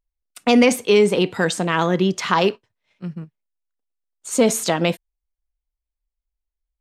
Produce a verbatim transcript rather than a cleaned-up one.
and this is a personality type mm-hmm. system. If